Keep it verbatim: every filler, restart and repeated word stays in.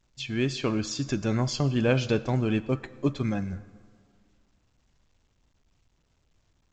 Situé sur le site d'un ancien village datant de l'époque ottomane.